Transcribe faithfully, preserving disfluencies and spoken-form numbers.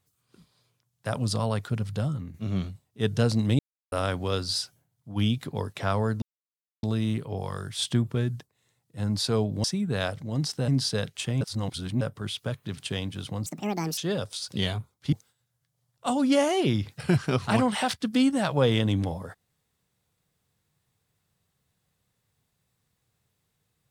that was all I could have done. Mm-hmm. It doesn't mean that I was weak or cowardly or stupid. And so once you see that, once that mindset changes, that perspective changes, once the paradigm shifts, yeah, people, oh, yay, I don't have to be that way anymore.